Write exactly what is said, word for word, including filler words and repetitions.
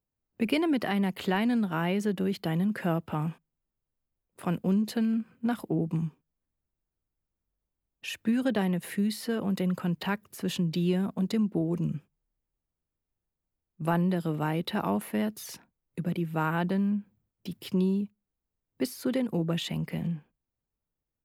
Beginne mit einer kleinen Reise durch deinen Körper, von unten nach oben. Spüre deine Füße und den Kontakt zwischen dir und dem Boden. Wandere weiter aufwärts über die Waden, die Knie bis zu den Oberschenkeln.